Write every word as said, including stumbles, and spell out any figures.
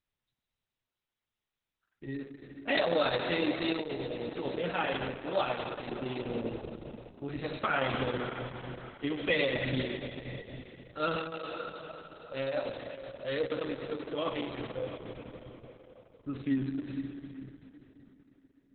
É, uai, tem, tem o, tem o Oppenheimer, o Einstein, tem o, o Eisenstein, tem o Pérez. Ah, é, é, eu também tenho o horrível dos físicos.